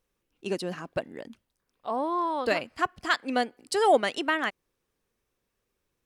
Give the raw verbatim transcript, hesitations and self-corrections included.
一个就是他本人。哦，对他他你们就是我们一般来